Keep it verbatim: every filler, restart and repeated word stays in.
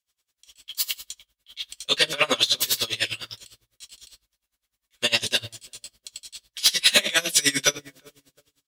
Ok, però non so questo vero. Merda. Ragazzi, aiuto, aiuto.